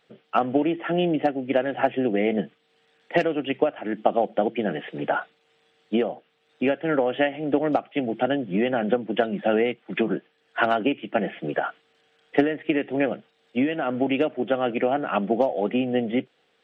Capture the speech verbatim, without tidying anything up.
안보리 상임이사국이라는 사실 외에는 테러 조직과 다를 바가 없다고 비난했습니다. 이어 이 같은 러시아의 행동을 막지 못하는 유엔 안전보장이사회의 구조를 강하게 비판했습니다. 젤렌스키 대통령은 유엔 안보리가 보장하기로 한 안보가 어디 있는지